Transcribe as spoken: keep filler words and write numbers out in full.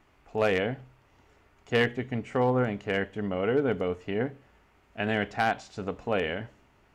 player, character controller and character motor, they're both here, and they're attached to the player.